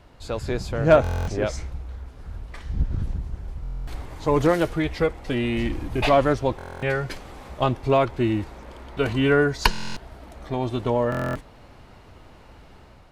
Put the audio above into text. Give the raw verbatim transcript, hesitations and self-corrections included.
Celsius, sir? Yeah. Yep. So during the pre-trip, the, the drivers will come here, unplug the, the heaters, close the door.